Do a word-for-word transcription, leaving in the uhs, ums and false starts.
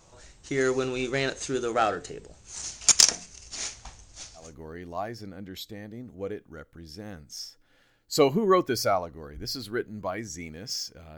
here when we ran it through the router table. Allegory lies in understanding what it represents. So who wrote this allegory? This is written by Zenos. Uh,